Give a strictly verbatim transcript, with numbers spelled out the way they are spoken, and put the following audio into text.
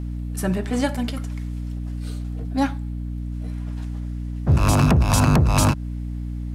Ça me fait plaisir, t'inquiète. Viens.